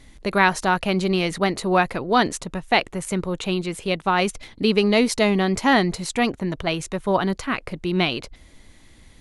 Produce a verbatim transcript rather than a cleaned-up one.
The Graustark engineers went to work at once to perfect the simple changes he advised, leaving no stone unturned to strengthen the place before an attack could be made.